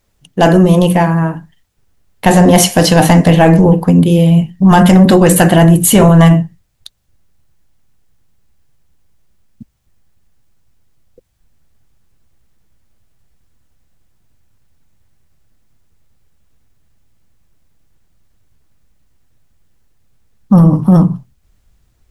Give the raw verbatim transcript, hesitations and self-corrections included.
La domenica a casa mia si faceva sempre il ragù, quindi ho mantenuto questa tradizione. Mm, mm.